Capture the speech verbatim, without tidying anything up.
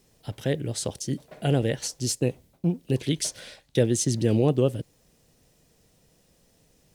après leur sortie. À l'inverse, Disney ou Netflix, qui investissent bien moins, doivent